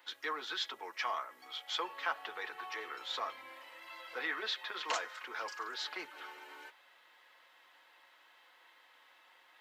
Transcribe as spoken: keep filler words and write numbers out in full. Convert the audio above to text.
irresistible charms so captivated the jailer's son that he risked his life to help her escape.